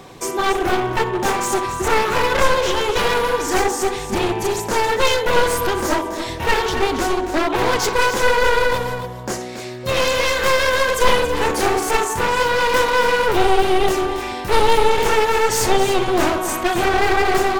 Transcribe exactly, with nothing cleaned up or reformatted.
Дети встали на столбов, каждый был помочь готов. Не один котел создали, и Россию отстоял.